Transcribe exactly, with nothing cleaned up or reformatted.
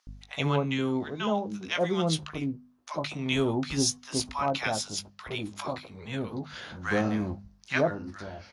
Anyone Anyone new? new? No, No, everyone's everyone's pretty pretty fucking fucking new new because because this this podcast podcast is is pretty pretty fucking fucking new. new. Brand Brand new. new. Yep. Yep. Pretty fresh.